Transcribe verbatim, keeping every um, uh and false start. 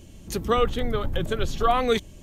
It's approaching, the, it's in a strongly